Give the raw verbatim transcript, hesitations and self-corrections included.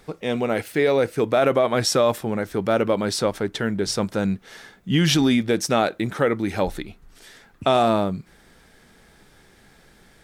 And when I fail, I feel bad about myself. And when I feel bad about myself, I turn to something usually that's not incredibly healthy. Um,